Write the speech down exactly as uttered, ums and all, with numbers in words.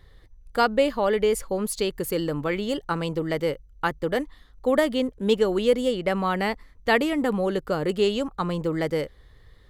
கப்பே holidays ஹோம்ஸ்டேக்கு செல்லும் வழியில் அமைந்துள்ளது, அத்துடன் குடகின் மிக உயரிய இடமான தடியண்டமோலுக்கு அருகேயும் அமைந்துள்ளது.